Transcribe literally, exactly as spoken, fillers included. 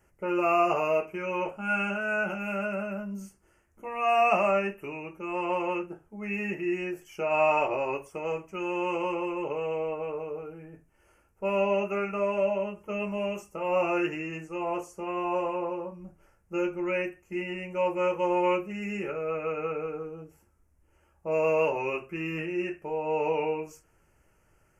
Clap your hands, cry to God with shouts of joy. For the Lord the Most High is awesome, the great King over all the earth. All peoples,